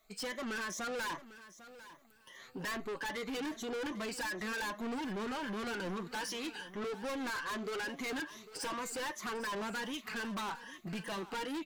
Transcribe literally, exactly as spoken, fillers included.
क्षेत्र महासंघला दाम्पो काटे थिएन चुनाव बैशाख ढाला कुनु लोलो लोलो न हुक्तासी लोगोन आन्दोलन थिएन समस्या छाङ्ना नबारी खाम्बा विकल्परी